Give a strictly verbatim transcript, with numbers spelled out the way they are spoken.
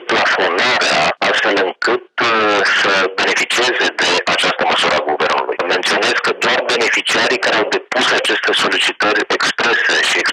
plafonarea astfel încât să beneficieze de această măsură a guvernului. Menționez că doar beneficiarii care au depus aceste solicitări exprese și